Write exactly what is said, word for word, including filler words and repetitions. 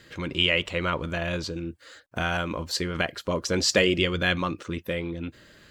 when E A came out with theirs, and um, obviously with Xbox, then Stadia with their monthly thing, and